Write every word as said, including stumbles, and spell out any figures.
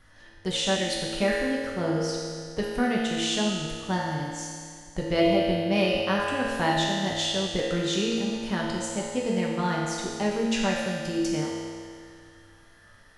The shutters were carefully closed, the furniture shone with cleanliness. The bed had been made after a fashion that showed that Brigitte and the Countess had given their minds to every trifling detail.